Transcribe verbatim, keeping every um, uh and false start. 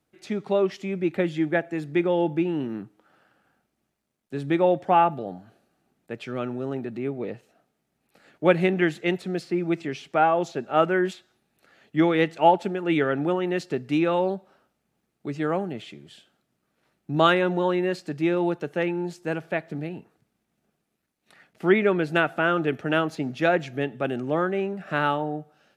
too close to you because you've got this big old beam, this big old problem that you're unwilling to deal with. What hinders intimacy with your spouse and others? Your, it's ultimately your unwillingness to deal with your own issues. My unwillingness to deal with the things that affect me. Freedom is not found in pronouncing judgment, but in learning how